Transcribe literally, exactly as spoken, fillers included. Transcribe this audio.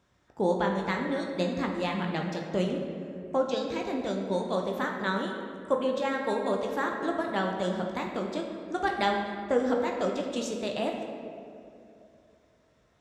của ba mươi tám nước đến tham gia hoạt động trực tuyến. Bộ trưởng Thái Thanh Tường của Bộ Tư pháp nói, Cục điều tra của Bộ Tư pháp lúc bắt đầu từ hợp tác tổ chức, lúc bắt đầu từ hợp tác tổ chức G C T F